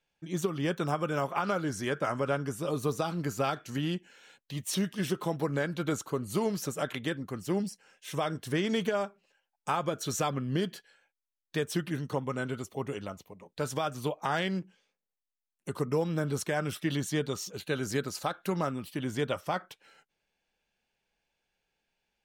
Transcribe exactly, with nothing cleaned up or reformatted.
isoliert, dann haben wir den auch analysiert, da haben wir dann ges- so Sachen gesagt wie, die zyklische Komponente des Konsums, des aggregierten Konsums, schwankt weniger, aber zusammen mit der zyklischen Komponente des Bruttoinlandsprodukts. Das war also so ein, Ökonomen nennen das gerne stilisiertes, stilisiertes Faktum, ein stilisierter Fakt.